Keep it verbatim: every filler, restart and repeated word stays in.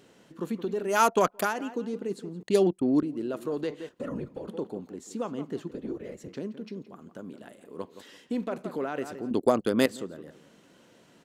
il profitto del reato a carico dei presunti autori della frode per un importo complessivamente superiore ai seicentocinquantamila euro. In particolare, secondo quanto emerso dalle